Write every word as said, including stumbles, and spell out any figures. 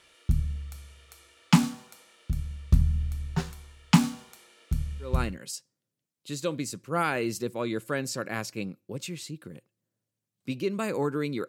Liners. Just don't be surprised if all your friends start asking, what's your secret? Begin by ordering your